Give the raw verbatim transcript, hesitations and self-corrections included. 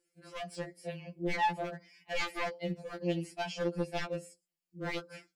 concerts and wherever, and I felt important and special because that was work